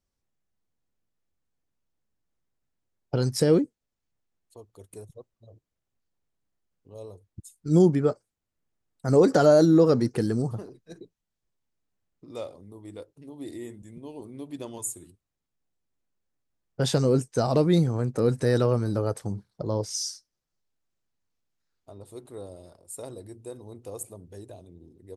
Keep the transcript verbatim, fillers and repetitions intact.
فرنساوي. فكر كده، فكر. غلط. نوبي بقى. انا قلت على الاقل لغة بيتكلموها. لا النوبي، لا النوبي ايه دي، النو- النوبي ده مصري. باشا انا قلت عربي وانت قلت هي لغة من لغتهم، خلاص. على فكرة سهلة جدا، وانت اصلا بعيد عن الإجابة